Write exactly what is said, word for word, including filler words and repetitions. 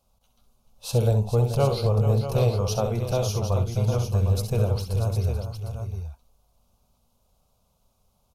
Se le encuentra usualmente en los hábitats subalpinos del este de Australia.